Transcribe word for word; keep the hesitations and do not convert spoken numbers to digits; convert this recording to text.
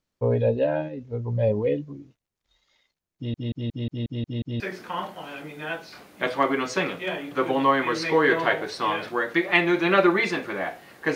voy a ir allá y luego me devuelvo. Y, y, y, y, y, y, y. Six comp line, I mean, that's... That's why we don't sing them. Yeah, the Volnorian or Scoria type of songs. Yeah. Where, and there's another reason for that.